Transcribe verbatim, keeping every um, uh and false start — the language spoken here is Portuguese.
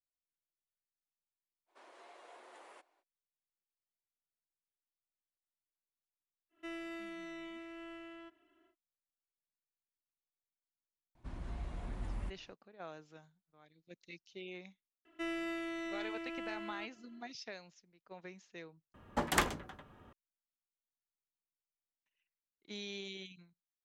Me deixou curiosa. Agora eu vou ter que. Agora eu vou ter que dar mais uma chance, me convenceu. E